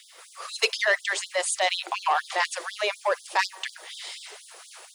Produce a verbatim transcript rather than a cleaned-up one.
who the characters in this study are. That's a really important factor.